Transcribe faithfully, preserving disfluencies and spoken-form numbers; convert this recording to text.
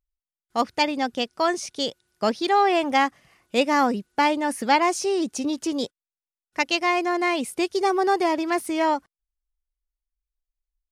お二人の結婚式ご披露宴が笑顔いっぱいの素晴らしい一日に、かけがえのない素敵なものでありますよう